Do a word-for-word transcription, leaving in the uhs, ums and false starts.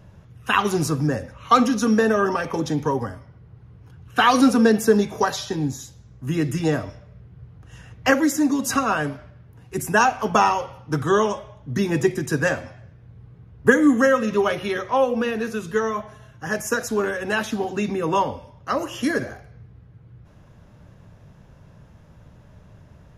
Thousands of men, hundreds of men are in my coaching program. Thousands of men send me questions via D M. Every single time, it's not about the girl being addicted to them. Very rarely do I hear, oh man, there's this girl, I had sex with her and now she won't leave me alone. I don't hear that.